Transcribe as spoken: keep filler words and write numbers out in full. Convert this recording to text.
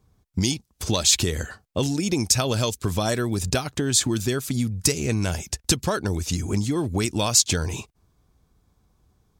Meet PlushCare, a leading telehealth provider with doctors who are there for you day and night to partner with you in your weight loss journey.